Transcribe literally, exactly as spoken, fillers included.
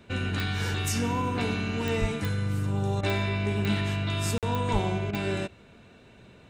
Don't wait for me. Don't wait.